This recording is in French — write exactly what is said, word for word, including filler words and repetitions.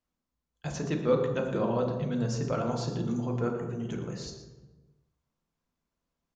À cette époque, Novgorod est menacée par l'avancée de nombreux peuples venus de l'ouest.